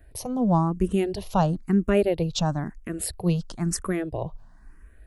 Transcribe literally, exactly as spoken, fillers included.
on the wall began to fight and bite at each other and squeak and scramble.